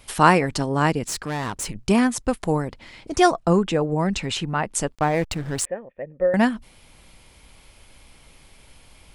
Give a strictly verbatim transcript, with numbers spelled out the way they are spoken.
fire delighted Scraps, who danced before it until Ojo warned her she might set fire to herself and burn up.